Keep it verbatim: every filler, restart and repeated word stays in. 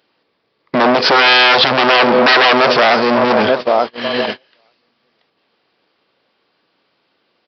Met uh, zeg maar naar de netwagen in het midden.